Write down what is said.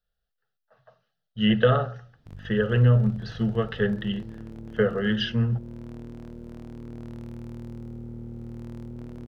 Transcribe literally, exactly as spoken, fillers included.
Jeder Färinger und Besucher kennt die färöischen